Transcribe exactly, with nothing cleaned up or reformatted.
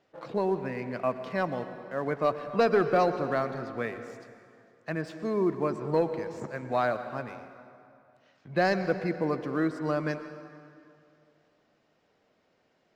clothing of camel hair with a leather belt around his waist, and his food was locusts and wild honey. Then the people of Jerusalem and